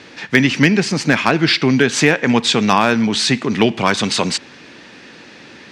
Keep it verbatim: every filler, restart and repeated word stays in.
wenn ich mindestens eine halbe Stunde sehr emotionalen Musik und Lobpreis und sonst.